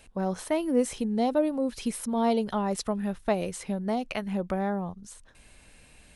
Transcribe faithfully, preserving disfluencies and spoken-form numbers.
While saying this, he never removed his smiling eyes from her face, her neck and her bare arms.